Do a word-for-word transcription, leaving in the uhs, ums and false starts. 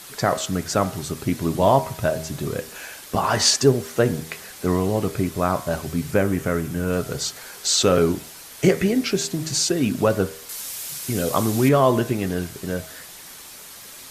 picked out some examples of people who are prepared to do it, but I still think there are a lot of people out there who'll be very, very nervous. So it'd be interesting to see whether, you know, I mean, we are living in a in a